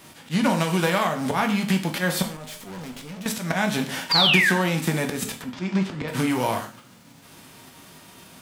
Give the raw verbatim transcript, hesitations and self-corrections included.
You don't know who they are. And why do you people care so much for me? Can you just imagine how disorienting it is to completely forget who you are?